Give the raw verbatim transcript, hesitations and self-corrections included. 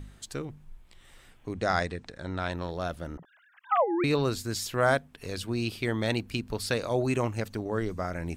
too, who died at nine eleven. Real is this threat, as we hear many people say, oh, we don't have to worry about anything.